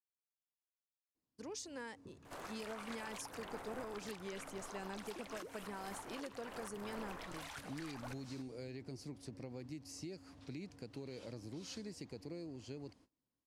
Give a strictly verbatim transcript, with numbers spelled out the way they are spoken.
Разрушена и равнять ту, которая уже есть, если она где-то поднялась, или только замена плит? Мы будем реконструкцию проводить всех плит, которые разрушились и которые уже вот